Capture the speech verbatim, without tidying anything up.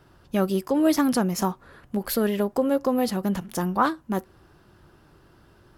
여기 꾸물 상점에서 목소리로 꾸물꾸물 적은 답장과 맞